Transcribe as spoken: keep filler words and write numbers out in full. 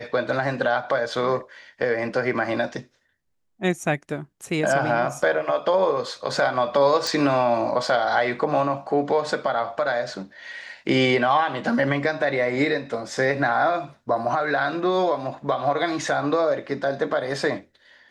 descuento en las entradas para esos eventos, imagínate. Exacto, sí, eso mismo. Ajá, pero no todos, o sea, no todos, sino, o sea, hay como unos cupos separados para eso. Y no, a mí también me encantaría ir, entonces nada, vamos hablando, vamos, vamos organizando a ver qué tal te parece.